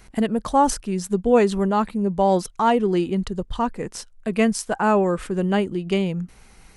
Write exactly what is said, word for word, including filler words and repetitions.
and at McCloskey's the boys were knocking the balls idly into the pockets against the hour for the nightly game.